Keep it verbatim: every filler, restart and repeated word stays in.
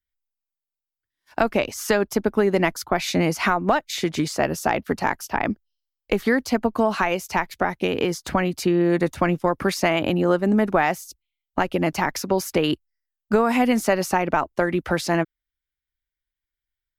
Okay, so typically the next question is, how much should you set aside for tax time? If your typical highest tax bracket is twenty-two to twenty-four percent and you live in the Midwest, like in a taxable state, go ahead and set aside about thirty percent of